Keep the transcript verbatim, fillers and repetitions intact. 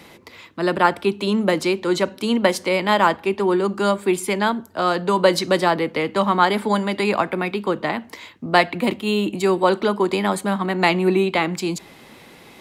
मतलब रात के तीन बजे। तो जब तीन बजते हैं ना रात के, तो वो लोग फिर से ना दो बज बजा देते हैं। तो हमारे फ़ोन में तो ये ऑटोमेटिक होता है, बट घर की जो वॉल क्लॉक होती है ना उसमें हमें मैन्युअली टाइम चेंज